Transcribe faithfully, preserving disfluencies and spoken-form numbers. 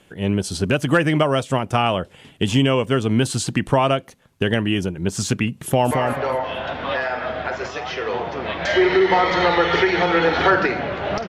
in Mississippi. That's the great thing about Restaurant Tyler is, you know, if there's a Mississippi product, they're going to be using it. Mississippi Farm Farm. Um, as a six-year-old. We'll move on to number three hundred thirty.